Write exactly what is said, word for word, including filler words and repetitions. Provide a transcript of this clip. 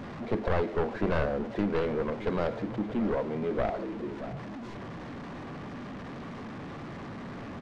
che tra i confinanti vengono chiamati tutti gli uomini validi.